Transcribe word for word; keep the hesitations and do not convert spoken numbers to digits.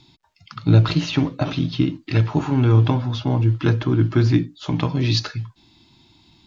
La pression appliquée et la profondeur d'enfoncement du plateau de pesée sont enregistrées.